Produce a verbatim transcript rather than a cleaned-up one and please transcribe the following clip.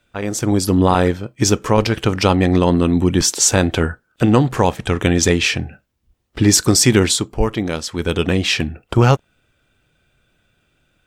Science and Wisdom Live is a project of Jamyang London Buddhist Center, a non-profit organization. Please consider supporting us with a donation to help